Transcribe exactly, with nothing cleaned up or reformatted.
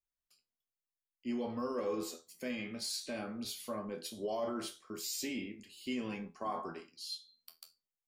Iwamuro's fame stems from its water's perceived healing properties.